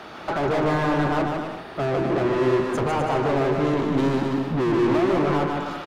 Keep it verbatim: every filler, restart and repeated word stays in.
การใช้งานนะครับอย่างสภาพการใช้งานที่ดีอยู่หรือไม่นะครับ